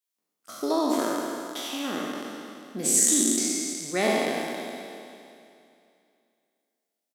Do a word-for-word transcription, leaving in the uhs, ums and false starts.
clover, carrot, mesquite, red.